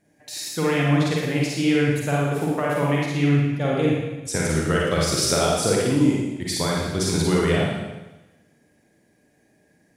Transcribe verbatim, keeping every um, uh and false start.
story moisture for next year and start with the full profile next year and go again. Sounds like a great place to start. So can you explain to listeners where we are?